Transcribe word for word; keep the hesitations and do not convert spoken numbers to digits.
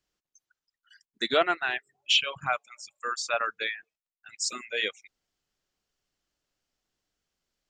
The Ghana Knife show happens the first Saturday and Sunday of each month.